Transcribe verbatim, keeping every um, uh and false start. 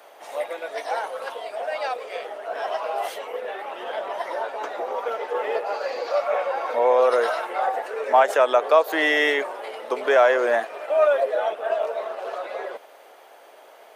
और माशाल्लाह काफ़ी दुम्बे आए हुए हैं।